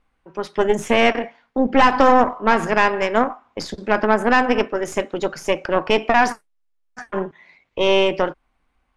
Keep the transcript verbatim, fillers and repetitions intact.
pues pueden ser un plato más grande, ¿no? Es un plato más grande que puede ser, pues yo que sé, croquetas, eh, tortillas